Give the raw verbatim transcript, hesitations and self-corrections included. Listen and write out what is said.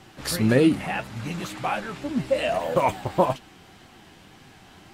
Mate. Half the biggest spider from hell.